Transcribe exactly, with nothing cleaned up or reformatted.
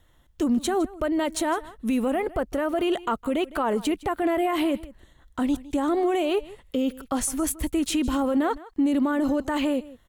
तुमच्या उत्पन्नाच्या विवरणपत्रावरील आकडे काळजीत टाकणारे आहेत आणि त्यामुळे एक अस्वस्थतेची भावना निर्माण होत आहे.